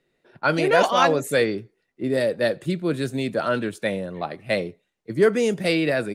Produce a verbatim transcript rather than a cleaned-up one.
I mean, you know, that's what honestly, I would say, that that people just need to understand, like, hey, if you're being paid as a